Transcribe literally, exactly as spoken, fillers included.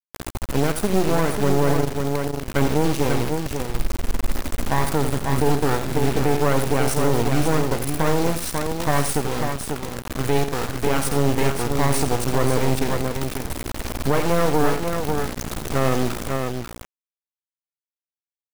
And that's what we want when running, when running an engine off of the vapor, the vaporized gasoline. We want the finest possible vapor, gasoline vapor possible to run that engine. Run that engine. Right now we're, right now we're um, um,